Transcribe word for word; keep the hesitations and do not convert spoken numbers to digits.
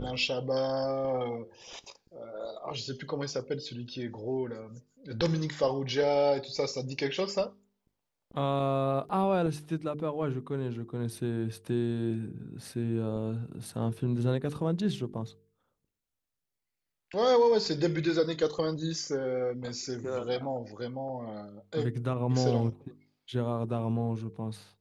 Alain Chabat, euh, euh, ah, je sais plus comment il s'appelle, celui qui est gros là. Dominique Farrugia et tout ça, ça te dit quelque chose ça? Euh, ah ouais, la Cité de la Peur, ouais, je connais, je connais. C'est, c'était, c'est, euh, c'est un film des années quatre-vingt-dix, je pense. Ouais, ouais, ouais, c'est début des années quatre-vingt-dix, euh, mais c'est Euh, vraiment, vraiment euh, Avec Darman, excellent. Gérard Darman, je pense.